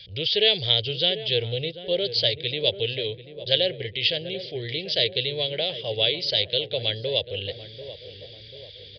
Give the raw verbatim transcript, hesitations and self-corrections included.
दुसऱ्या म्हाझुजांत जर्मनीत परत सायकली वापरल्यो जाल्यार ब्रिटिशांनी फोल्डिंग सायकलीं वांगडा हवाई सायकल कमांडो वापरले.